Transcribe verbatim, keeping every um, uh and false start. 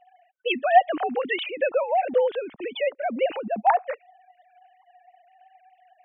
И поэтому будущий договор должен включать проблему запаса.